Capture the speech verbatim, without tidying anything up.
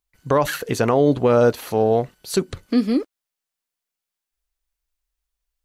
Broth is an old word for soup. Mm-hmm.